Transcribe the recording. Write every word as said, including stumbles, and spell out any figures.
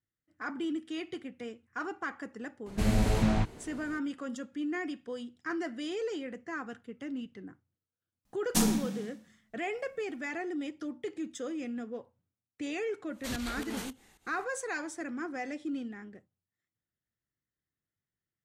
அப்படின்னு கேட்டுக்கிட்டே அவ பக்கத்துல போனா. சிவகாமி கொஞ்சம் பின்னாடி போய் அந்த வேலை எடுத்து அவர்கிட்ட நீட்டுனா. கொடுக்கும்போது ரெண்டு பேர் விரலுமே தொட்டுக்கிச்சோ என்னவோ தேள் கொட்டுன மாதிரி அவசர அவசரமா விலகி நின்னாங்க.